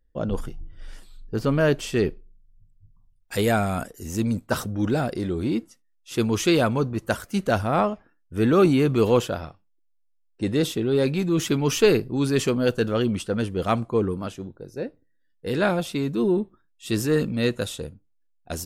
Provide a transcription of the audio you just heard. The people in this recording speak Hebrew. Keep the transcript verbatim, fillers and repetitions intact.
אנוכי. זאת אומרת שהיה איזה מין תחבולה אלוהית, שמשה יעמוד בתחתית ההר, ולא יהיה בראש ההר. כדי שלא יגידו שמשה הוא זה שאומר את הדברים, משתמש ברמקול או משהו כזה, אלא שידעו שזה מאת השם. אז